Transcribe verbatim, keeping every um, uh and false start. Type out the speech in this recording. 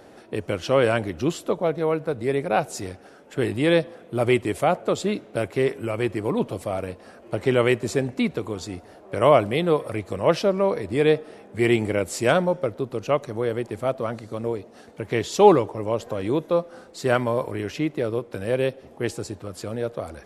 E perciò è anche giusto qualche volta dire grazie, cioè dire l'avete fatto sì perché lo avete voluto fare, perché lo avete sentito così, però almeno riconoscerlo e dire vi ringraziamo per tutto ciò che voi avete fatto anche con noi, perché solo col vostro aiuto siamo riusciti ad ottenere questa situazione attuale.